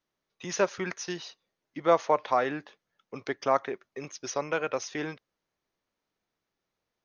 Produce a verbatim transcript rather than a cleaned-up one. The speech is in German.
Dieser fühlt sich übervorteilt und beklagt insbesondere das fehlende